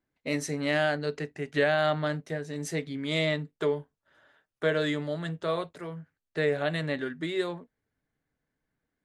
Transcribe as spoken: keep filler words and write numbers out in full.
enseñándote, te llaman, te hacen seguimiento, pero de un momento a otro te dejan en el olvido